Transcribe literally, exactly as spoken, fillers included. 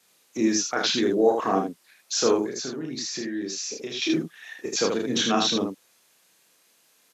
is actually a war crime. So it's a really serious issue. It's of international